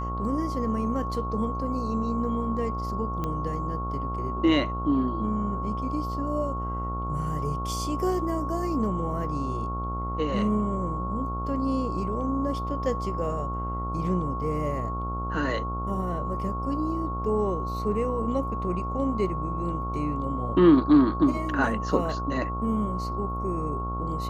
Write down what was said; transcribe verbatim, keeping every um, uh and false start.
どうなんでしょうね、まあ、今ちょっと本当に移民の問題ってすごく問題になってるけれども、ねうん、うんイギリスは、まあ、歴史が長いのもあり、ええうん、本当にいろんな人たちがいるので、はいはいまあ、逆に言うとそれをうまく取り込んでる部分っていうのも、うんうんうんね、はいそうですね、うん、すごく面白